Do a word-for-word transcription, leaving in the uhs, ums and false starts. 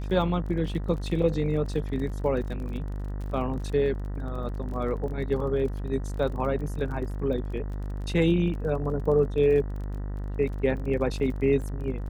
অবশ্যই আমার প্রিয় শিক্ষক ছিল যিনি হচ্ছে ফিজিক্স পড়াইতেন উনি। কারণ হচ্ছে আহ, তোমার ওনায় যেভাবে ফিজিক্সটা ধরাই দিয়েছিলেন হাই স্কুল লাইফে, সেই আহ, মনে করো যে সেই জ্ঞান নিয়ে বা সেই বেজ নিয়ে